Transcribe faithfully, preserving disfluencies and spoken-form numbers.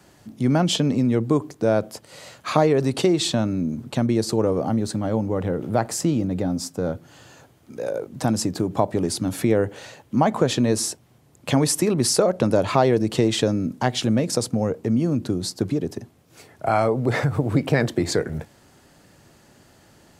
You mention in your book that higher education can be a sort of, I'm using my own word here, vaccine against the uh, tendency to populism and fear. My question is, can we still be certain that higher education actually makes us more immune to stupidity? Uh, we can't be certain.